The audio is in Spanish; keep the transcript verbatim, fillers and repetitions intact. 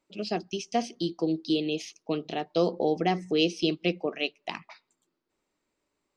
otros artistas y con quienes contrató obra fue siempre correcta.